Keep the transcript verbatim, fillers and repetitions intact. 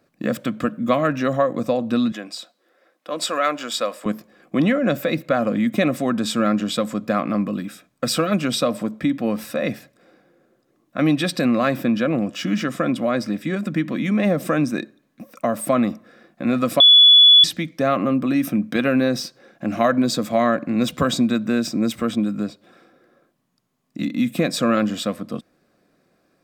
You have to guard your heart with all diligence. Don't surround yourself with... When you're in a faith battle, you can't afford to surround yourself with doubt and unbelief. Surround yourself with people of faith. I mean, just in life in general, choose your friends wisely. If you have the people... You may have friends that are funny, and they're the fun- speak doubt and unbelief and bitterness and hardness of heart, and this person did this, and this person did this. You, you can't surround yourself with those.